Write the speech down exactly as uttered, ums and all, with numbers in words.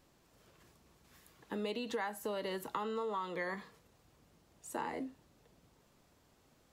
a midi dress, so it is on the longer side.